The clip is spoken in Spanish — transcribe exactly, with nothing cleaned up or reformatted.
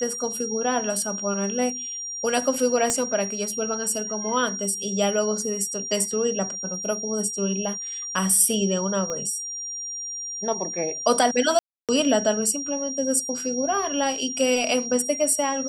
desconfigurarla, o sea, ponerle una configuración para que ellos vuelvan a ser como antes y ya luego sí destru- destruirla, porque no creo como destruirla así de una vez. No, porque O tal vez no destruirla, tal vez simplemente desconfigurarla y que en vez de que sea algo